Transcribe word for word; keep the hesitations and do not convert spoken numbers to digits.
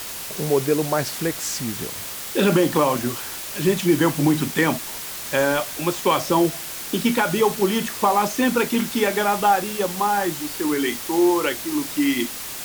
um modelo mais flexível? Veja bem, Cláudio, a gente viveu por muito tempo é, uma situação em que cabia ao político falar sempre aquilo que agradaria mais o seu eleitor, aquilo que